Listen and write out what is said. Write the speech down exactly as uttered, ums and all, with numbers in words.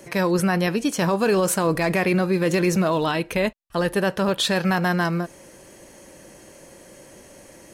Akého uznania? Vidíte, hovorilo sa o Gagarinovi, vedeli sme o lajke, ale teda toho Černana nám